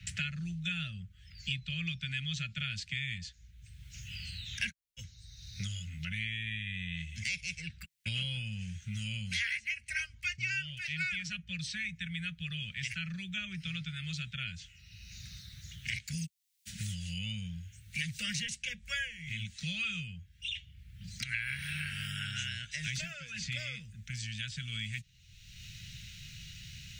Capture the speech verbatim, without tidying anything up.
está arrugado y todo lo tenemos atrás, ¿qué es? El c***. No, hombre. El c***. Oh, no. ¡Me va a hacer trampa yo, no, empieza por C y termina por O. Está arrugado y todo lo tenemos atrás. El c***. No. ¿Y entonces qué, pues? El codo. Ah, el Ahí codo, se, el sí, codo. Pues yo ya se lo dije.